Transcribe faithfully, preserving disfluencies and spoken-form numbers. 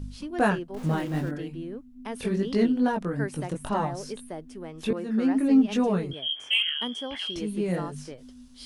She was back able to my make memory, her debut as through the dim labyrinth of the past, is said to enjoy through the mingling joy, until she is years. exhausted.